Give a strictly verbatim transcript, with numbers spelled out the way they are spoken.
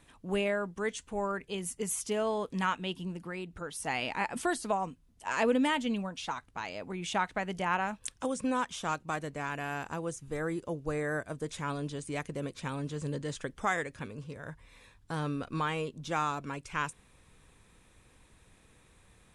where Bridgeport is, is still not making the grade per se. I, first of all, I would imagine you weren't shocked by it. Were you shocked by the data? I was not shocked by the data. I was very aware of the challenges, the academic challenges in the district prior to coming here. Um, my job, my task